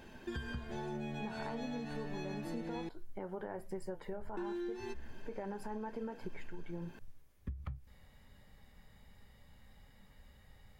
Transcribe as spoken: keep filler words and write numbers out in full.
Nach einigen Turbulenzen dort, er wurde als Deserteur verhaftet, begann er sein Mathematikstudium.